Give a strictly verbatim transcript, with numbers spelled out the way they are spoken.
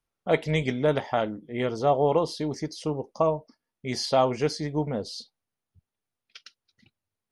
Akken i yella lḥal, yerza ɣur-s, iwet-it s ubeqqa, yesseɛwej-as i gma-s.